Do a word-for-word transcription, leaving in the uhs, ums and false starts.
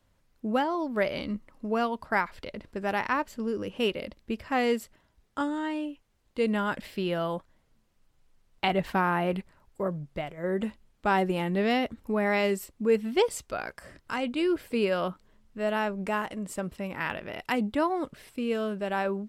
well written, well crafted, but that I absolutely hated because I did not feel edified or bettered by the end of it. Whereas with this book, I do feel that I've gotten something out of it. I don't feel that I